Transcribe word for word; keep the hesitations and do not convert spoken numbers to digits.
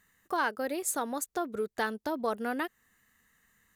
ଆଗରେ ସମସ୍ତ ବୃତ୍ତାନ୍ତ ବର୍ଣ୍ଣନା